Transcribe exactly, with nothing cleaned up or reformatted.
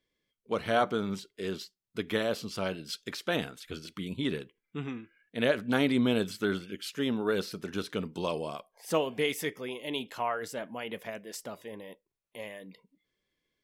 what happens is the gas inside is, expands because it's being heated. Mm-hmm. And at ninety minutes, there's an extreme risk that they're just going to blow up. So basically, any cars that might have had this stuff in it and